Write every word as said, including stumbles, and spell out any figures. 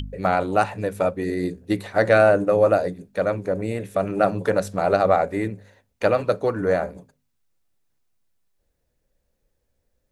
مع اللحن، فبيديك حاجة اللي هو لا الكلام جميل، فأنا لا ممكن أسمع لها بعدين. الكلام ده كله يعني.